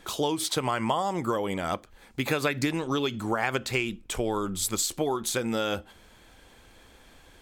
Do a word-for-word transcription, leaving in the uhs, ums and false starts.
close to my mom growing up because I didn't really gravitate towards the sports and the